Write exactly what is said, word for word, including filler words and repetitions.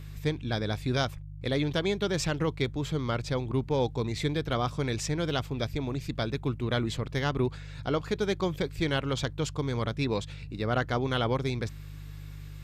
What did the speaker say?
la de la ciudad. El Ayuntamiento de San Roque puso en marcha un grupo o comisión de trabajo en el seno de la Fundación Municipal de Cultura Luis Ortega Bru al objeto de confeccionar los actos conmemorativos y llevar a cabo una labor de investigación